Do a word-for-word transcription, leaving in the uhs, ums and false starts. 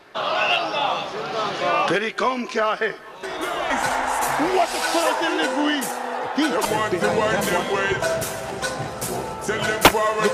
तेरी कौम क्या है? What the fuck did they do? He want to wind them ways. Tell them forward.